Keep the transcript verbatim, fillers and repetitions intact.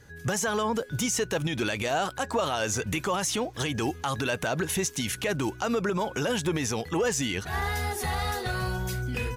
Bazarland, dix-sept avenue de la Gare, à Coiraz. Décoration, rideaux, art de la table, festifs, cadeaux, ameublement, linge de maison, loisirs.